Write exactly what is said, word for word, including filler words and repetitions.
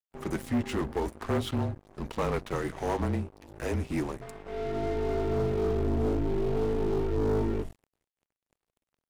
for the future of both personal and planetary harmony and healing.